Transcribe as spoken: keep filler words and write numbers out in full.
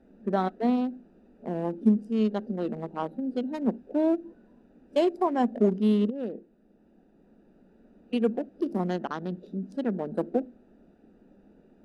그다음에 어 김치 같은 거 이런 거 다 손질해 놓고 제일 처음에 고기를 고기를 볶기 전에 나는 김치를 먼저 볶